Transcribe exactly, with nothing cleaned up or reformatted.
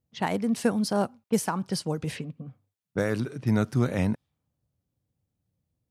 entscheidend für unser gesamtes Wohlbefinden. Weil die Natur ein